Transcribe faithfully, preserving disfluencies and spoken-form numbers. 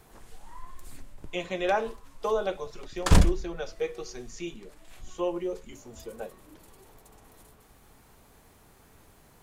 En general, toda la construcción luce un aspecto sencillo, sobrio y funcional.